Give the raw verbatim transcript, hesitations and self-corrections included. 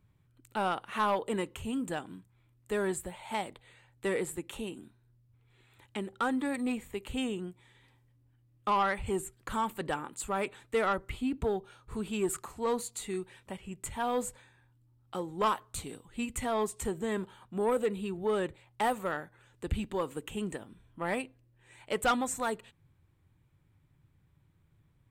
uh, how in a kingdom there is the head, there is the king. And underneath the king are his confidants, right? There are people who he is close to that he tells a lot to. He tells to them more than he would ever the people of the kingdom, right? It's almost like